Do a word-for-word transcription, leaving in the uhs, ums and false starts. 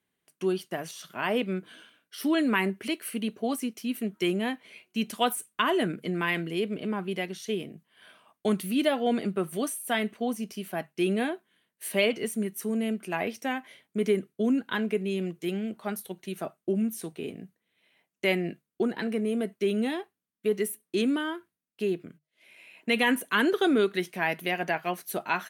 Durch das Schreiben schulen meinen Blick für die positiven Dinge, die trotz allem in meinem Leben immer wieder geschehen. Und wiederum im Bewusstsein positiver Dinge fällt es mir zunehmend leichter, mit den unangenehmen Dingen konstruktiver umzugehen. Denn unangenehme Dinge wird es immer geben. Eine ganz andere Möglichkeit wäre darauf zu achten,